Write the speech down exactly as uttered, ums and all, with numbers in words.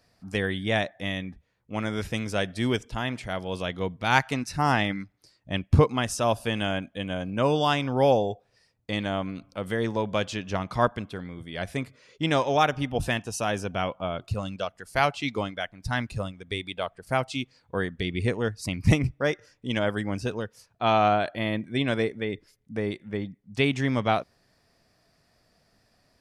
there yet. And one of the things I do with time travel is I go back in time and put myself in a in a no-line role in um, a very low-budget John Carpenter movie. I think, you know, a lot of people fantasize about uh, killing Doctor Fauci, going back in time, killing the baby Doctor Fauci, or baby Hitler, same thing, right? You know, everyone's Hitler. Uh, and, you know, they, they, they, they daydream about